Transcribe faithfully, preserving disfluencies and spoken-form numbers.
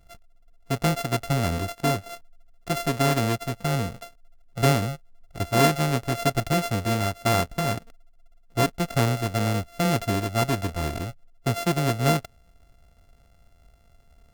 You think to the team members first. Push the door to make your comments. Then, with origin and precipitation being our far apart, what becomes of an infinitude of other debris, consisting of no